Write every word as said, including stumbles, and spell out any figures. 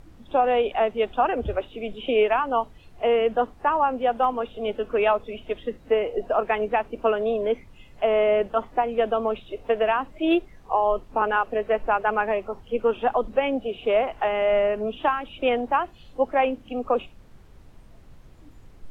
wczoraj wieczorem, czy właściwie dzisiaj rano dostałam wiadomość, nie tylko ja, oczywiście wszyscy z organizacji polonijnych dostali wiadomość z federacji od pana prezesa Adama Gajkowskiego, że odbędzie się msza święta w ukraińskim kościele.